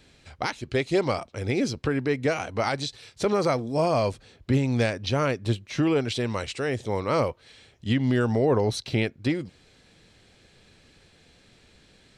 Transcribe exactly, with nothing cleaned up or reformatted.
I could pick him up, and he is a pretty big guy. But I just sometimes I love being that giant to truly understand my strength. Going, oh, you mere mortals can't do.